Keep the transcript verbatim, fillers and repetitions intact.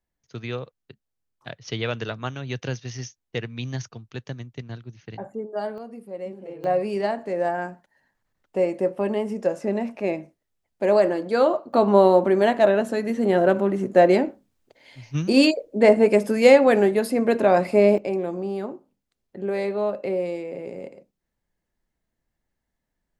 estudio eh, se llevan de la mano y otras veces terminas completamente en algo diferente. Haciendo algo diferente. La vida te da, te, te pone en situaciones que... Pero bueno, yo como primera carrera soy diseñadora publicitaria Ujú. y desde que estudié, bueno, yo siempre trabajé en lo mío. Luego, eh,